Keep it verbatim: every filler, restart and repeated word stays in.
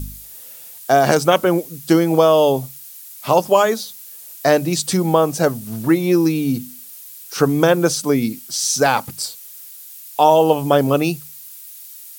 uh, has not been doing well health-wise, and these two months have really tremendously sapped all of my money